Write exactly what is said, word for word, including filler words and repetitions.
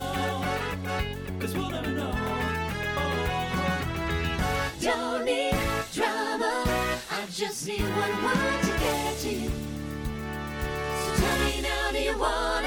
'cause we'll never know. Oh. Don't need drama, I just need one word to get to you. So tell me now, do you want